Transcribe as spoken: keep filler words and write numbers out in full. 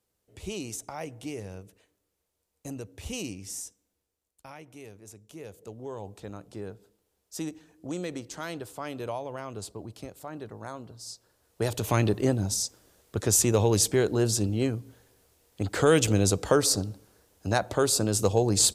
Peace I give, and the peace I give is a gift the world cannot give. See, we may be trying to find it all around us, but we can't find it around us. We have to find it in us because, see, the Holy Spirit lives in you. Encouragement is a person, and that person is the Holy Spirit.